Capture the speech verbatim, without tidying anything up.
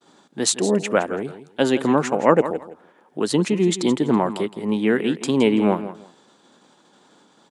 The storage battery, as a commercial article, was introduced into the market in the year eighteen eighty-one.